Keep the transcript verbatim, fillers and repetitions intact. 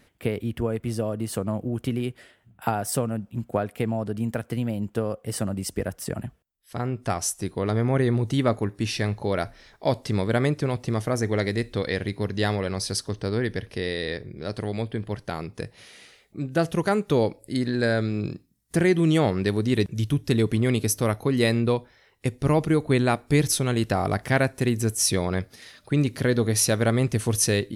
che i tuoi episodi sono utili, uh, sono in qualche modo di intrattenimento e sono di ispirazione. Fantastico, la memoria emotiva colpisce ancora. Ottimo, veramente un'ottima frase quella che hai detto, e ricordiamolo ai nostri ascoltatori perché la trovo molto importante. D'altro canto, il um, trade union, devo dire, di tutte le opinioni che sto raccogliendo è proprio quella personalità, la caratterizzazione. Quindi credo che sia veramente forse